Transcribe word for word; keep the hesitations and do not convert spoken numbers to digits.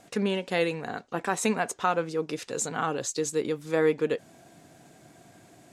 communicating that. Like, I think that's part of your gift as an artist, is that you're very good at